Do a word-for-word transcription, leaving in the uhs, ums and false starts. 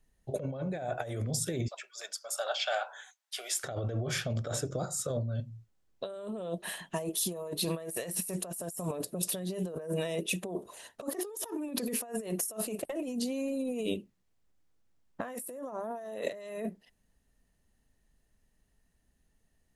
Com mangá. Aí eu não sei, tipo, eles começaram a achar que eu estava debochando da situação, né? Uhum. Ai, que ódio, mas essas situações são muito constrangedoras, né? Tipo, porque tu não sabe muito o que fazer, tu só fica ali de. Ai, sei lá, é. é-